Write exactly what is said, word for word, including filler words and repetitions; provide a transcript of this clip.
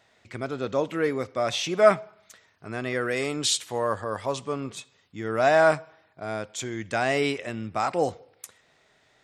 He committed adultery with Bathsheba, and then he arranged for her husband Uriah uh, to die in battle.